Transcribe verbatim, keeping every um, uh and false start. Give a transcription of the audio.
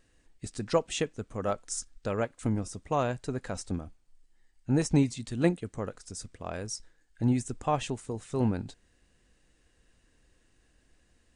is to drop ship the products direct from your supplier to the customer. And this needs you to link your products to suppliers and use the partial fulfillment.